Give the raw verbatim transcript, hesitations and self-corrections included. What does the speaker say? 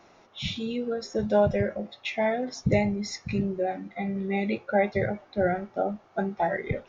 She was the daughter of Charles Dennis Kingdon and Mary Carter of Toronto, Ontario.